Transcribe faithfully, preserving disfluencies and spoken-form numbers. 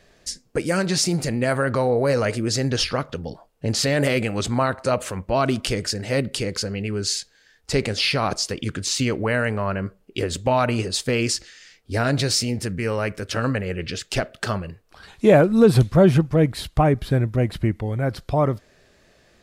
But Jan just seemed to never go away, like he was indestructible. And Sandhagen was marked up from body kicks and head kicks. I mean, he was taking shots that you could see it wearing on him, his body, his face. Jan just seemed to be like the Terminator, just kept coming. Yeah, listen, pressure breaks pipes and it breaks people, and that's part of